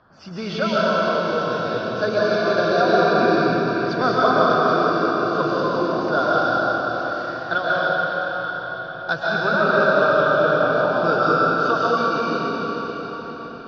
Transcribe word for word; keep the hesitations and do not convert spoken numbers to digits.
Si déjà, ça y est, c'est pas un alors, à ce niveau-là,